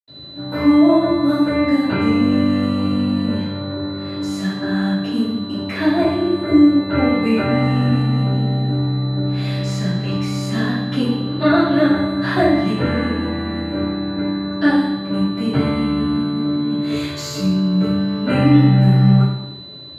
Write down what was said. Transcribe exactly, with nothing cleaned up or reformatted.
Kung ang gabi sa aking ika'y uuwi, sabik sa'king mga halik at ngiti, sinuming naman